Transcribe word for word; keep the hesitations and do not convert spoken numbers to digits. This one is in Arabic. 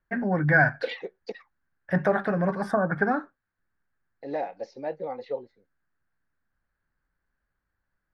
ورجعت. انت رحت الامارات اصلا قبل كده؟ لا، بس مقدم على شغل فيه.